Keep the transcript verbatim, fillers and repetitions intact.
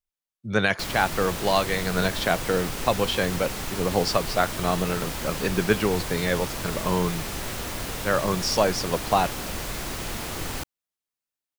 the next chapter of blogging and the next chapter of publishing, but you know, the whole Substack phenomenon of, of individuals being able to kind of own their own slice of a platform.